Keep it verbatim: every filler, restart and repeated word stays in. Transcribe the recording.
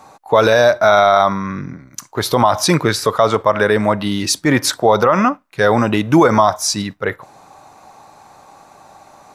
qual è um, questo mazzo. In questo caso parleremo di Spirit Squadron, che è uno dei due mazzi pre